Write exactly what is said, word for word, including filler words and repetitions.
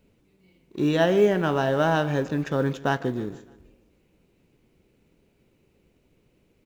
A I A and Aviva have health insurance packages.